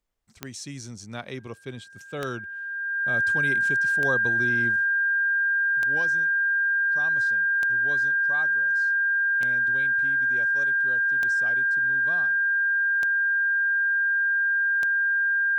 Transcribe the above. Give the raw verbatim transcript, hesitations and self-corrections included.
three seasons and not able to finish the third, uh, twenty-eight and fifty-four, I believe, wasn't promising. There wasn't progress. And Dwayne Peavy, the athletic director, decided to move on.